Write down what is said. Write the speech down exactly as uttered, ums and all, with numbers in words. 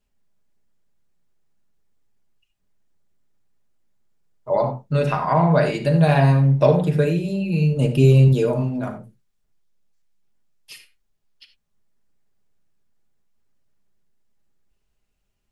Ủa, nuôi thỏ vậy tính ra tốn chi phí này kia nhiều không Ngọc?